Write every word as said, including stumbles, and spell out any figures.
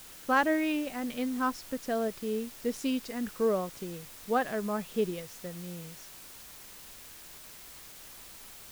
Flattery and inhospitality, deceit and cruelty, what are more hideous than these?